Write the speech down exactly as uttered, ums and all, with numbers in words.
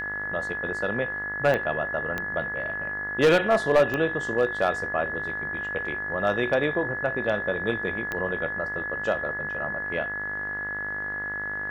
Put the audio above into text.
नासिक परिसर में भय का वातावरण बन गया है। यह घटना सोलह जुलाई को सुबह चार से पाँच बजे के बीच घटी। वन अधिकारियों को घटना की जानकारी मिलते ही उन्होंने घटनास्थल पर जाकर पंचनामा किया।